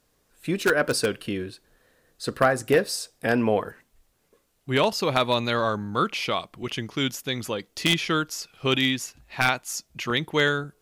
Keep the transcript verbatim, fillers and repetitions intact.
future episode cues, surprise gifts, and more. We also have on there our merch shop, which includes things like t-shirts, hoodies, hats, drinkware,